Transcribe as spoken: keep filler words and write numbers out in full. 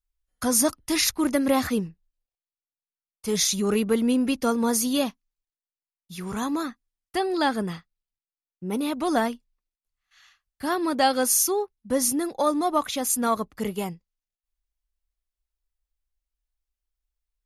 Қызық түш күрдім, Рәхим. Түш юрый білмейм бит, Алмазия. Юрама, тыңлағына. Менә былай. Камадағы су біздің алма бақшасына ағып кірген.